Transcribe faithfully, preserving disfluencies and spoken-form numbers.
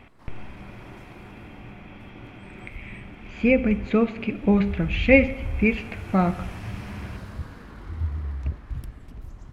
Себойцовский остров, шесть верст фак.